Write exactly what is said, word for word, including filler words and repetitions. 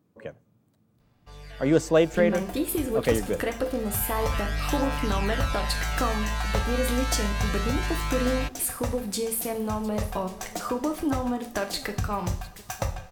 Okay. Are you a slave trader? Okay, you're good. Подкрепата на сайта хубав номер точка ком. Бъди различен, бъди неповторим с хубав джи ес ем номер от хубав номер точка ком.